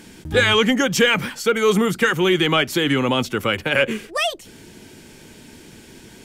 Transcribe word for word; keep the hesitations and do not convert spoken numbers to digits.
Yeah, looking good, champ. Study those moves carefully. They might save you in a monster fight. Wait!